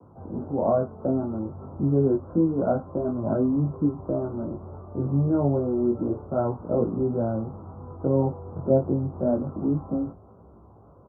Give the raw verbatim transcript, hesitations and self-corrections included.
equal our family. Because it's truly our family, our YouTube family. There's no way we'd be a star without you guys. So, with that being said, we think